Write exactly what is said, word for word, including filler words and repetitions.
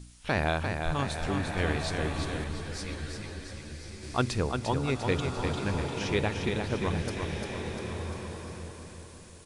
Claire had passed through various stages until, until on the occasional limit, she had actually let her right.